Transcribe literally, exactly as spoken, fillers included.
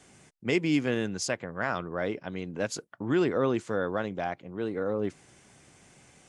maybe even in the second round, right? I mean, that's really early for a running back and really early